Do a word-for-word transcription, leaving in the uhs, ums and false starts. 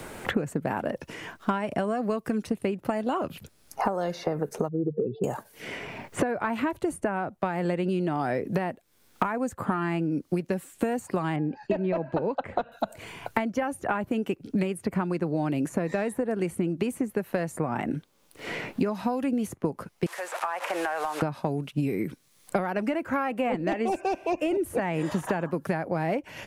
to us about it. Hi, Ella. Welcome to Feed, Play, Love. Hello, Chev. It's lovely to be here. So I have to start by letting you know that I was crying with the first line in your book, and just I think it needs to come with a warning. So those that are listening, this is the first line. You're holding this book because I can no longer hold you. All right, I'm going to cry again. That is insane to start a book that way.